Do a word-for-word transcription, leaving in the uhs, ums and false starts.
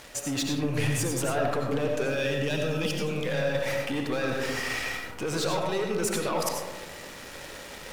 die Stimmung jetzt im Saal komplett äh, in die andere Richtung äh, geht, weil das ist auch Leben, das gehört auch